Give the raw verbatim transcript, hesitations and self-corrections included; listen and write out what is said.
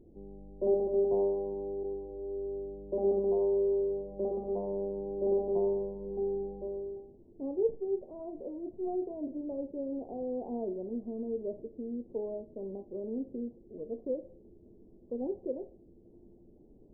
Now this week I was originally going to be making a uh, yummy homemade recipe for some macaroni and cheese with a twist for Thanksgiving.